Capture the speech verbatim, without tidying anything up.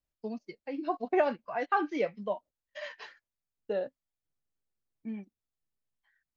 东西，他一般不会让你逛，而且他们自己也不懂。对，嗯